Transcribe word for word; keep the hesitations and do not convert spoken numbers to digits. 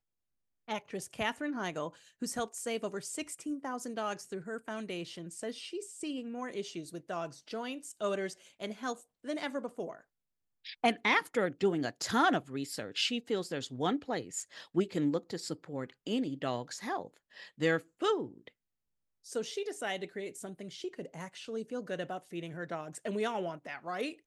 Actress Katherine Heigl, who's helped save over sixteen thousand dogs through her foundation, says she's seeing more issues with dogs' joints, odors, and health than ever before. And after doing a ton of research, she feels there's one place we can look to support any dog's health: their food. So she decided to create something she could actually feel good about feeding her dogs. And we all want that, right?